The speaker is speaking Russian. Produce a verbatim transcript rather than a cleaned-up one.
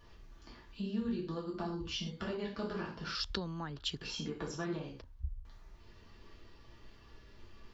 Юрий благополучный, проверка брата, что мальчик себе позволяет.